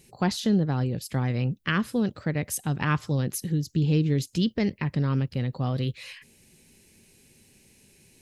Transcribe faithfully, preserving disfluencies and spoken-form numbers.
question the value of striving, affluent critics of affluence whose behaviors deepen economic inequality,